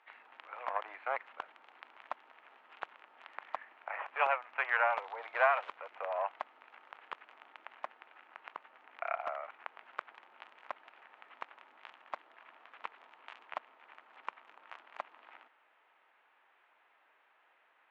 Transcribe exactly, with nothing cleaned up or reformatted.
Well, what do you think, then? I still haven't figured out a way to get out of it, that's all. Uh...